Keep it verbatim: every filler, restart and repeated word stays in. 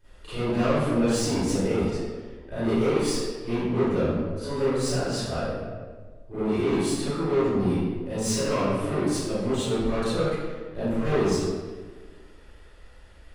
came down from their seats and ate, and the apes ate with them till they were satisfied. When the apes took away the meat and set on fruits of which they partook, and praised